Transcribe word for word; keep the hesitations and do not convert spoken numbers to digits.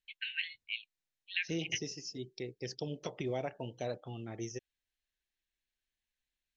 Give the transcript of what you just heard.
Sí, sí, sí, sí, que, que es como un capibara con cara, con nariz de...